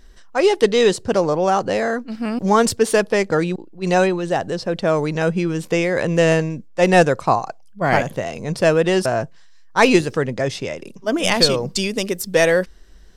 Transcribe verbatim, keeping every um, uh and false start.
All you have to do is put a little out there, mm-hmm. one specific, or you, we know he was at this hotel, we know he was there, and then they know they're caught, right. kind of thing. And so it is, a, I use it for negotiating. Let me ask too. you, do you think it's better